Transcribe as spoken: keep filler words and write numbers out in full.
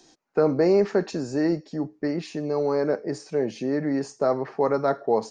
Também enfatizei que o peixe não era estrangeiro e estava fora da costa.